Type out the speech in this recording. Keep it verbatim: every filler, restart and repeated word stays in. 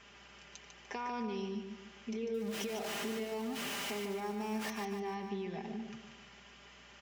高宁、刘觉良 and Rama Kannabiran.